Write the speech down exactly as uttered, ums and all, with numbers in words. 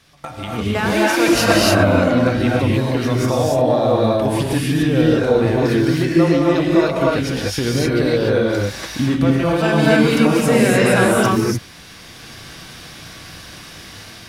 Il arrive sur les il arrive dans quelques instants, on va profiter de lui. Non, mais il est encore avec le casque. C'est le mec, il est pas venu en